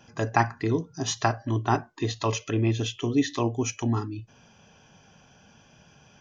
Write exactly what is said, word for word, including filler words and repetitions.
L'efecte tàctil ha estat notat des dels primers estudis del gust umami.